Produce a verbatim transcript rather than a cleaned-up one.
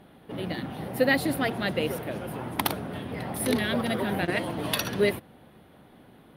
Done. So that's just like my base coat. So now I'm going to come back with